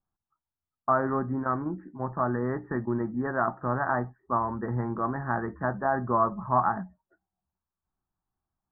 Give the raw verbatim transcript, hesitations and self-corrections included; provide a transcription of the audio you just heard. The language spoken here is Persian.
آیرودینامیک مطالعه چگونگی رفتار اجسام به هنگام حرکت در گازها است.